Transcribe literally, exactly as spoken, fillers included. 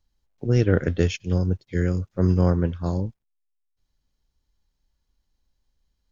Later additional material from Norman Hall.